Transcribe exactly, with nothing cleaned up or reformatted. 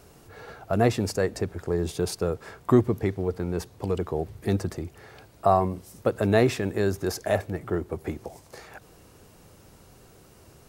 A nation state typically is just a group of people within this political entity. Um, but a nation is this ethnic group of people.